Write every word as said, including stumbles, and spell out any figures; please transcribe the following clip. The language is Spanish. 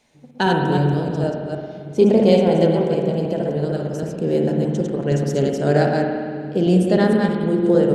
antes, ¿no? O sea, siempre quieres vender porque también te recomiendo las cosas que vendan, de hecho, por redes sociales. Ahora, el Instagram es muy poderoso.